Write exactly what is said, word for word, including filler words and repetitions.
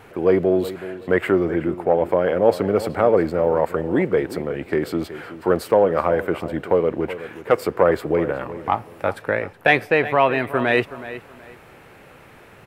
labels, make sure that they do qualify, and also municipalities now are offering rebates in many cases for installing a high-efficiency toilet, which cuts the price way down. Wow, that's great. Thanks, Dave, for all the information.